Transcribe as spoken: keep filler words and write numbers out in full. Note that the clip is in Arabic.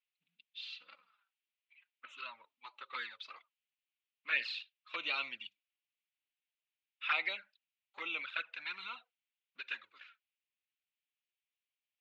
مش- بس لا منطقية بصراحة. ماشي، خد يا عم دي. حاجة كل ما خدت منها بتكبر.